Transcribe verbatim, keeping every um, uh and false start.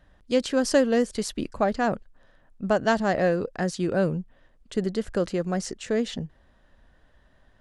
Yet you are so loath to speak quite out. But that I owe, as you own, to the difficulty of my situation.